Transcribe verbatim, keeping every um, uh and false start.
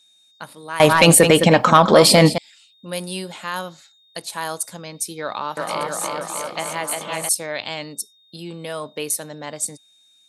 of life, things that they can accomplish. And when you have a child come into your office that has cancer, and you know, based on the medicine